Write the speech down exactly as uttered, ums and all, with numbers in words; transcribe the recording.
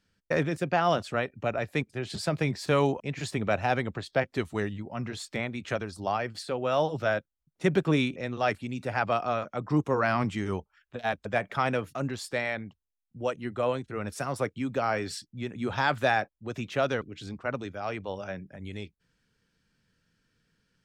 It's a balance, right? But I think there's just something so interesting about having a perspective where you understand each other's lives so well that typically in life, you need to have a, a, a group around you that that kind of understand what you're going through. And it sounds like you guys, you you have that with each other, which is incredibly valuable and, and unique.